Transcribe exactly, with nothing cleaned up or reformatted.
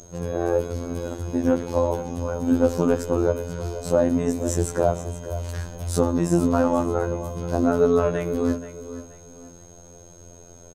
The full exposure, so I miss this is car. So this is my one learning, another learning.